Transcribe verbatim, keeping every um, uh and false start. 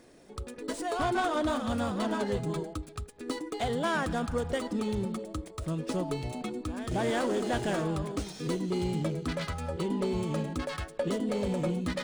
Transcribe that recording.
Say honor, honor, honor, honorable. Allah don't protect me from trouble. Buy away black arrow. Lele, lele, lele.